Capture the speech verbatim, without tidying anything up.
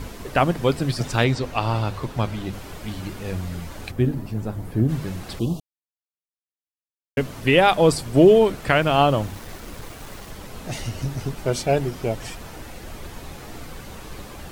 damit wollte sie nämlich so zeigen, so, ah, guck mal, wie, wie ähm, gebildet ich in Sachen Film bin. Twin. Wer aus wo? Keine Ahnung. Wahrscheinlich, ja.